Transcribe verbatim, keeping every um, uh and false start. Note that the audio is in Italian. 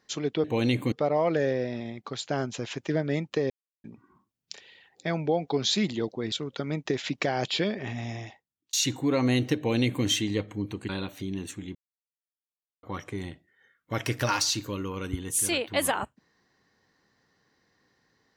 sulle tue Poi, Nico... parole, Costanza, effettivamente è un buon consiglio, questo, assolutamente efficace. Eh. Sicuramente poi nei consigli appunto che alla fine sugli libri qualche, qualche classico allora di letteratura. Sì, esatto.